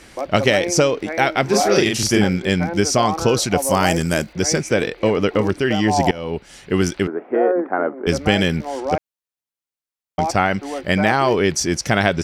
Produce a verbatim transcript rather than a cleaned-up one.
Okay, so I, I'm just really interested in, in this song "Closer to Fine," in that the sense that it, over over thirty years ago, it was it was a hit and kind of has been in the time, and now it's it's kind of had this